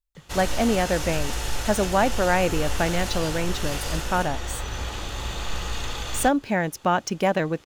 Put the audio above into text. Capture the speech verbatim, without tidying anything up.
like any other bank, has a wide variety of financial arrangements and products. Some parents bought together with